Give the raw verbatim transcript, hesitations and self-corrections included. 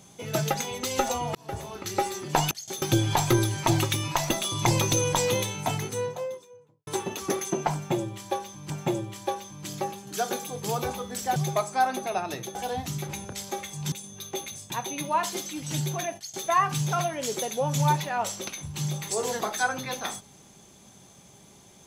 जब इसको धो ले तो फिर क्या पक्का रंग चढ़ा ले करें। After you wash it, you should put a fast color in it that won't wash out. और वो पक्का रंग कैसा?